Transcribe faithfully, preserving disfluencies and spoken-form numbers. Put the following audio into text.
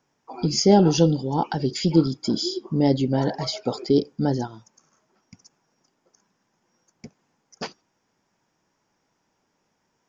Il sert le jeune roi avec fidélité, mais a du mal à supporter Mazarin.